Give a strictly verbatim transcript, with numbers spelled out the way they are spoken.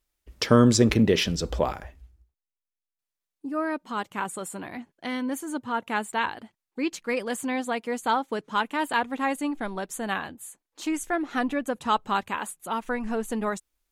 Terms and conditions apply. You're a podcast listener, and this is a podcast ad. Reach great listeners like yourself with podcast advertising from Libsyn Ads. Choose from hundreds of top podcasts offering host endorsements.